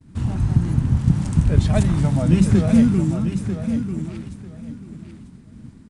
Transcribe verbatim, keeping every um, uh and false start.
Nächste Kühlung, nächste Kühlung.